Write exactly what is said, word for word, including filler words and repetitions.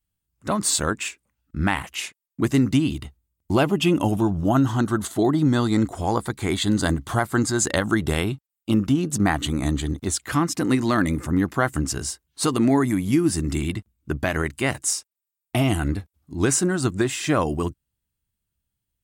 Don't search. Match with Indeed. Leveraging over one hundred forty million qualifications and preferences every day, Indeed's matching engine is constantly learning from your preferences. So the more you use Indeed, the better it gets. And listeners of this show will